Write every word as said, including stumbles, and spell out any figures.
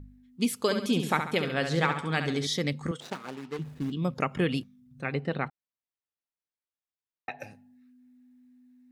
Visconti infatti aveva girato una delle scene cruciali del film proprio lì, tra le terrazze.